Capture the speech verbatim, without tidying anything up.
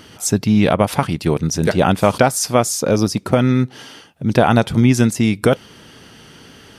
die aber Fachidioten sind, ja. die einfach das, was, also sie können, mit der Anatomie sind sie Götter.